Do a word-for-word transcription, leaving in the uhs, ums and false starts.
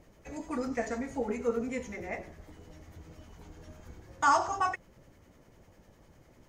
उकडून त्याच्या मी फोडी करून घेतलेल्या आहेत. पाव कप